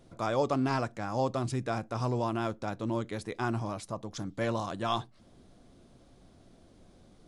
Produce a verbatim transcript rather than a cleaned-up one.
Kai ootan nälkää, ootan sitä, että haluaa näyttää, että on oikeasti N H L-statuksen pelaaja.